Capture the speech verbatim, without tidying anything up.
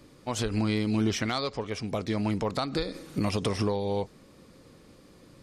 Estamos muy, muy ilusionados porque es un partido muy importante. Nosotros lo